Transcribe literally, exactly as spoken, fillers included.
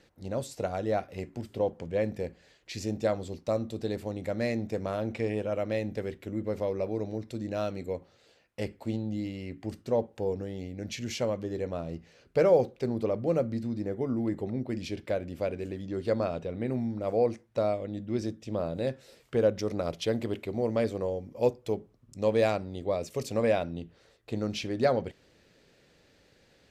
in Australia e purtroppo ovviamente ci sentiamo soltanto telefonicamente, ma anche raramente perché lui poi fa un lavoro molto dinamico e quindi purtroppo noi non ci riusciamo a vedere mai. Però ho tenuto la buona abitudine con lui comunque di cercare di fare delle videochiamate almeno una volta ogni due settimane per aggiornarci, anche perché mo ormai sono otto nove anni quasi, forse nove anni che non ci vediamo.